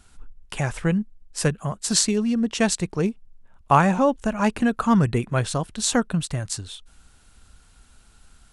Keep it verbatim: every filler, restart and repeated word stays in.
"Catherine," said Aunt Cecilia majestically, "I hope that I can accommodate myself to circumstances."